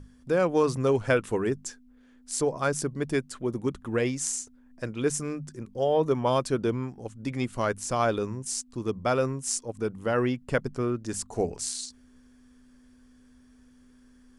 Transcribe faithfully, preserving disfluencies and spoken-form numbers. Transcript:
There was no help for it, so I submitted with good grace and listened in all the martyrdom of dignified silence to the balance of that very capital discourse.